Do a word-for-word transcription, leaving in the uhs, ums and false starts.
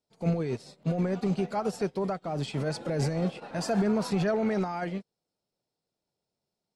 como esse. Um momento em que cada setor da casa estivesse presente, recebendo uma singela homenagem.